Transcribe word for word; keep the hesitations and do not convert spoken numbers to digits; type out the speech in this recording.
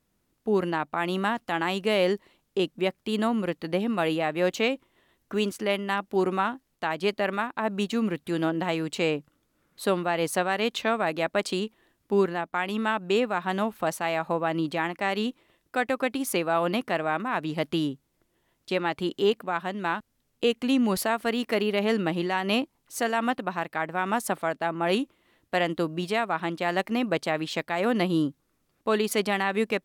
પૂરના પાણીમાં તણાઈ ગયેલ એક વ્યક્તિનો મૃતદેહ મળી આવ્યો છે. ક્વીન્સલેન્ડના પૂરમાં તાજેતરમાં આ બીજું મૃત્યુ નોંધાયું છે. સોમવારે સવારે છ વાગ્યા પછી પૂરના પાણીમાં બે વાહનો ફસાયા હોવાની જાણકારી કટોકટી સેવાઓને કરવામાં આવી હતી, જેમાંથી એક વાહનમાં એકલી મુસાફરી કરી રહેલ મહિલાને સલામત બહાર કાઢવામાં સફળતા મળી, પરંતુ બીજા વાહન ચાલકને બચાવી શકાયો નહીં. પોલીસે જણાવ્યું કે